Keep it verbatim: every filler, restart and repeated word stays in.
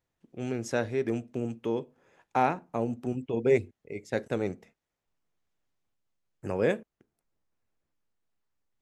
Un mensaje de un punto A a un punto B, exactamente. ¿No ve?